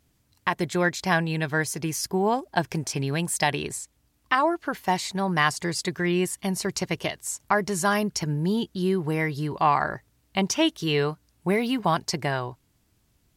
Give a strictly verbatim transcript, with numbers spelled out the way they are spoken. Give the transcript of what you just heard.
at the Georgetown University School of Continuing Studies. Our professional master's degrees and certificates are designed to meet you where you are and take you where you want to go.